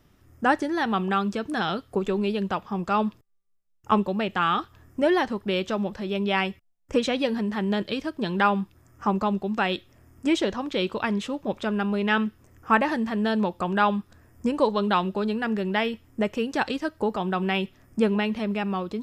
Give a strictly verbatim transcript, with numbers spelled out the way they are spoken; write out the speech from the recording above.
Đó chính là mầm non chớm nở của chủ nghĩa dân tộc Hồng Kông. Ông cũng bày tỏ, nếu là thuộc địa trong một thời gian dài, thì sẽ dần hình thành nên ý thức nhận đông. Hồng Kông cũng vậy. Dưới sự thống trị của Anh suốt một trăm năm mươi năm, họ đã hình thành nên một cộng đồng. Những cuộc vận động của những năm gần đây đã khiến cho ý thức của cộng đồng này dần mang thêm gam màu chính